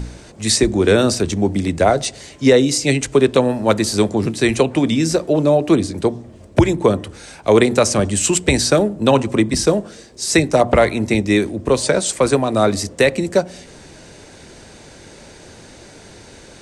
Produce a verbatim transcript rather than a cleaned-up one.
de segurança, de mobilidade, e aí sim a gente poder tomar uma decisão conjunta se a gente autoriza ou não autoriza. Então, por enquanto, a orientação é de suspensão, não de proibição, sentar para entender o processo, fazer uma análise técnica